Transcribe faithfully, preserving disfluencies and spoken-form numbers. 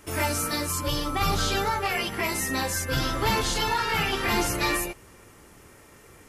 Christmas, we wish you a Merry Christmas. We wish you a Merry Christmas.